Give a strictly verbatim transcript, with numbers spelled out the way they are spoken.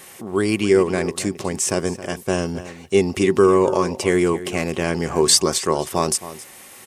Radio ninety-two point seven F M in Peterborough, Ontario, Canada. I'm your host, Lester Alphonse.